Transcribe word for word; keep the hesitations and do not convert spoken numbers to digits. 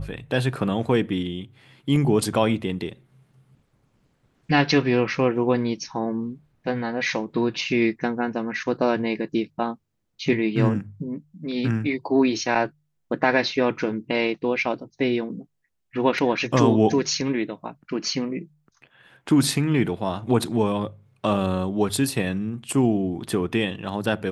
费，但是可能会比英国只高一点点。那就比如说，如果你从芬兰的首都去刚刚咱们说到的那个地方去旅游，嗯你你嗯，预估一下，我大概需要准备多少的费用呢？如果说我是呃，住住我青旅的话，住青旅，住青旅的话，我我呃，我之前住酒店，然后在北。